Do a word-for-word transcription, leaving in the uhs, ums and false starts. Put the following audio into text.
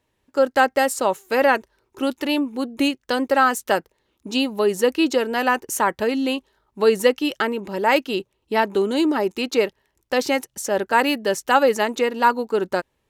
करता त्या सॉफ्टवॅरांत कृत्रीम बुध्दी तंत्रां आसतात, जीं वैजकी जर्नलांत सांठयल्लीं वैजकी आनी भलायकी ह्या दोनूय म्हायतीचेर तशेंच सरकारी दस्तावेजांचेर लागू करतात.